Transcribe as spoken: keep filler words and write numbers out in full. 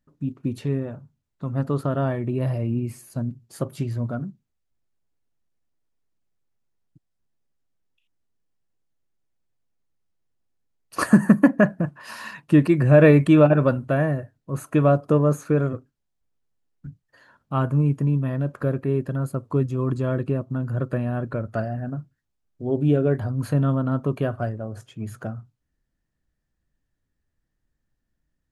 P, पीछे तुम्हें तो सारा आइडिया है ही इस सन- सब चीज़ों का ना। क्योंकि घर एक ही बार बनता है, उसके बाद तो बस फिर आदमी इतनी मेहनत करके इतना सब कुछ जोड़ जाड़ के अपना घर तैयार करता है है ना। वो भी अगर ढंग से ना बना तो क्या फायदा उस चीज़ का।